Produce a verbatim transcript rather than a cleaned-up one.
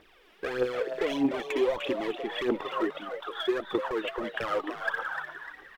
ainda que, obviamente, sempre foi dito, sempre foi explicado